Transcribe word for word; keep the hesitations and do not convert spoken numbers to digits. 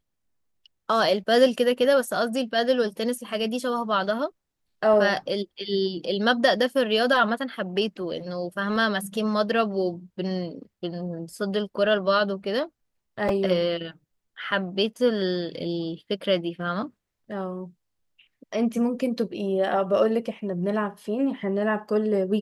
اه البادل كده كده، بس قصدي البادل والتنس الحاجات دي شبه بعضها. اه. فالمبدأ ده في الرياضة عامة حبيته، انه فاهمة ماسكين مضرب وبنصد الكرة لبعض وكده. ايوه. آه، حبيت ال- الفكرة دي فاهمة. اه. انت ممكن تبقي، بقول لك احنا بنلعب فين، احنا بنلعب كل